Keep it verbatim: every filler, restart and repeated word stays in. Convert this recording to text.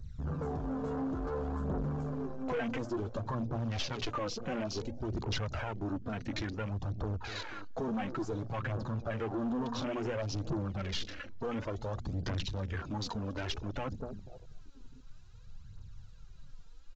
Korán kezdődött a kampány, és nem csak az ellenzéki politikusok háborúpártiként bemutató kormányközeli plakátkampányra gondolok, hanem az ellenzéki oldal is valamifajta aktivitást vagy mozgolódást mutat.